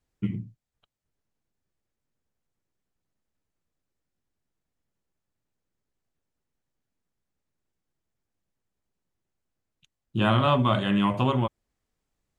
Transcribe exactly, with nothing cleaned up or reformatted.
مم. يعني انا ب... يعني يعتبر